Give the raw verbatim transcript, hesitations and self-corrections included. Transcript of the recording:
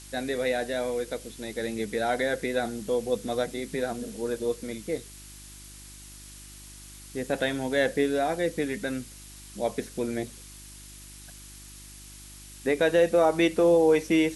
चंदे भाई आ जाओ, ऐसा कुछ नहीं करेंगे। फिर आ गया, फिर हम तो बहुत मज़ा किए, फिर हम पूरे दोस्त मिलके जैसा टाइम हो गया फिर आ गए, फिर रिटर्न वापस स्कूल में। देखा जाए तो अभी तो वैसी